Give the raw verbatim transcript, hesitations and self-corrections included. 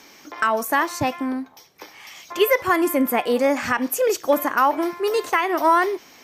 Außer Schecken. Diese Ponys sind sehr edel, haben ziemlich große Augen, mini kleine Ohren